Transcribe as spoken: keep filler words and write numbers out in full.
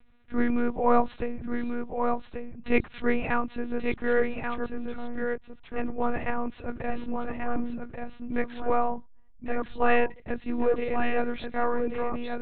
Remove oil stains. Remove oil stains. Take three ounces of three ounces of spirits of and one ounce of essence. One ounce of essence. Mix well and apply it as you would any other scouring drops.